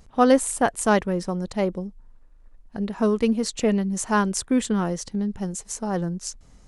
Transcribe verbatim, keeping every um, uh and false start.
Hollis sat sideways on the table, and holding his chin in his hand scrutinized him in pensive silence.